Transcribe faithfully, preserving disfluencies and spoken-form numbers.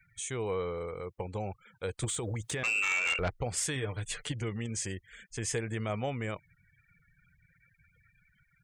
sur euh, pendant euh, tout ce week-end. La pensée, on va dire, qui domine, c'est c'est celle des mamans, mais